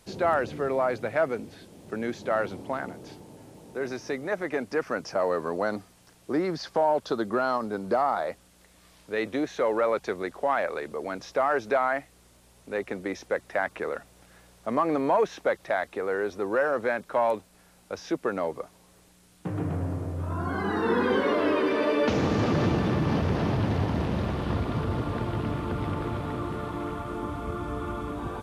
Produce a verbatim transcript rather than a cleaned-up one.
Stars fertilize the heavens for new stars and planets. There's a significant difference, however. When leaves fall to the ground and die, they do so relatively quietly, but when stars die, they can be spectacular. Among the most spectacular is the rare event called a supernova.